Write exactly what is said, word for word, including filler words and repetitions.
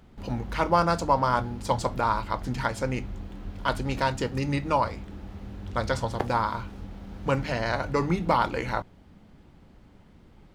ผมคาดว่าน่าจะประมาณสองสัปดาห์ครับถึงจะหายสนิทอาจจะมีการเจ็บนิดนิดหน่อยหลังจากสองสัปดาห์เหมือนแผลโดนมีดบาดเลยครับ